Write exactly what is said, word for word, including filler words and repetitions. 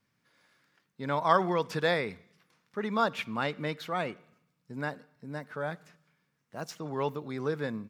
You know, our world today, pretty much might makes right. Isn't that, isn't that correct? That's the world that we live in